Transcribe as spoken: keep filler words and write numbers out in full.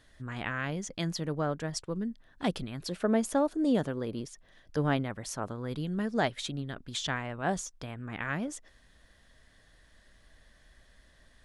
"My eyes," answered a well-dressed woman. "I can answer for myself and the other ladies. Though I never saw the lady in my life, she need not be shy of us, damn my eyes."